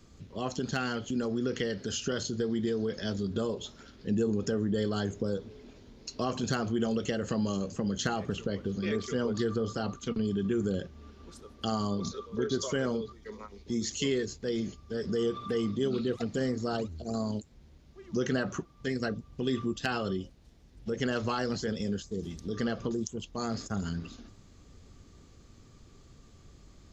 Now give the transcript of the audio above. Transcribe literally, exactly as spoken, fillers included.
Oftentimes, you know, we look at the stresses that we deal with as adults and dealing with everyday life, but oftentimes we don't look at it from a from a child perspective, and this film gives us the opportunity to do that. Um, with this film, these kids they they they, they deal with different things, like um, looking at pr things like police brutality, looking at violence in the inner city, looking at police response times.